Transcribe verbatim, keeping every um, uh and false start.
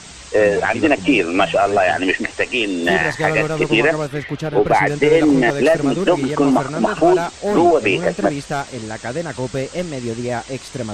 عندنا كتير ما شاء الله يعني مش محتاجين حاجات كتيرة. وبعدين لازم الزوج يكون محفوظ جوه بيتك.